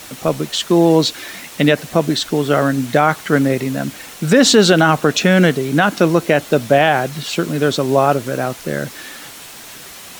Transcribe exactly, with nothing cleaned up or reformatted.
the public schools, and yet the public schools are indoctrinating them. This is an opportunity not to look at the bad. Certainly there's a lot of it out there.